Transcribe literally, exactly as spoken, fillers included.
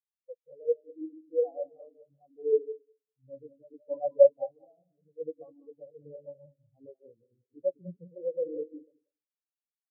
এটা তুমি